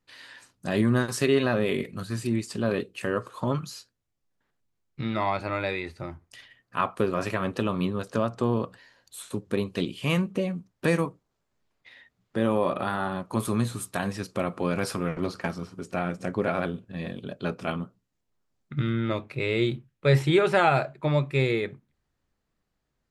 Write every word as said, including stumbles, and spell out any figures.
Hay una serie, la de, no sé si viste la de Sherlock Holmes. No, esa no la he visto. Ah, pues básicamente lo mismo. Este vato súper inteligente, pero, pero ah, consume sustancias para poder resolver los casos. Está, está curada el- el- la, la trama. Mm, ok. Pues sí, o sea, como que